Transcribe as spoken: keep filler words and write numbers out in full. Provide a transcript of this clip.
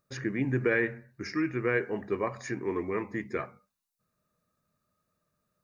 fleske wyn derby beslute wy om te wachtsjen oan in moandeitejûn ta.